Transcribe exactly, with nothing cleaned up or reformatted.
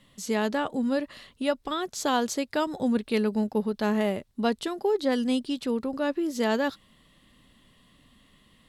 زیادہ عمر یا پانچ سال سے کم عمر کے لوگوں کو ہوتا ہے۔ بچوں کو جلنے کی چوٹوں کا بھی زیادہ